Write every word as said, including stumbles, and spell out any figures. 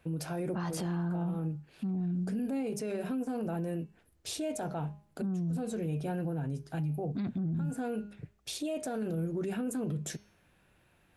너무 자유롭고 맞아. 하니까. 음, 근데 이제 항상 나는 피해자가 그 축구 음, 선수를 얘기하는 건 아니, 아니고 음, 음. 항상 피해자는 얼굴이 항상 노출.